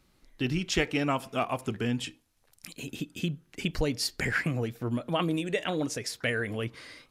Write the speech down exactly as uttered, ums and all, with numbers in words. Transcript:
Did he check in off uh, off the bench? He he he played sparingly for. I mean, he didn't, I don't want to say sparingly.